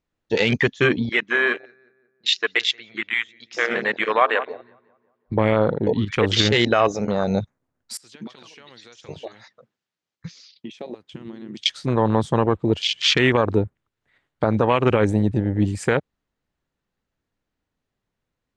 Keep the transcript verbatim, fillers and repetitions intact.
En kötü yedi işte beş bin yedi yüz X mi ne diyorlar ya. Bayağı iyi çalışıyor. Şey lazım yani. Sıcak çalışıyor ama güzel çalışıyor. İnşallah canım, aynen bir çıksın da ondan sonra bakılır. Şey vardı. Bende vardı Ryzen yedi bir bilgisayar.